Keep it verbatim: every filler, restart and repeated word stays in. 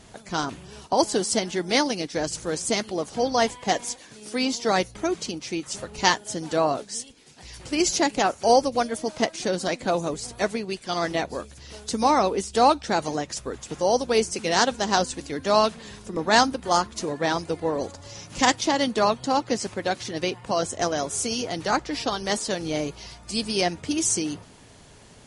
dot com. Also, send your mailing address for a sample of Whole Life Pets freeze-dried protein treats for cats and dogs. Please check out all the wonderful pet shows I co-host every week on our network. Tomorrow is Dog Travel Experts, with all the ways to get out of the house with your dog from around the block to around the world. Cat Chat and Dog Talk is a production of Eight Paws L L C and Doctor Sean Messonnier, D V M P C,